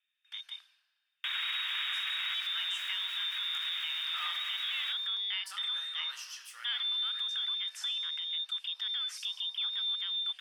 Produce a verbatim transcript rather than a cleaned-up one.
Tell me about your relationships right now.